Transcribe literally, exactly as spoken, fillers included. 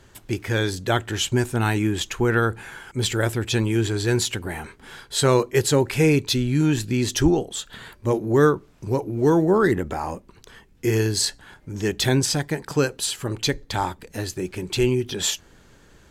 because Doctor Smith and I use Twitter. Mister Etherton uses Instagram. So it's okay to use these tools. But we're what we're worried about is the ten-second clips from TikTok as they continue to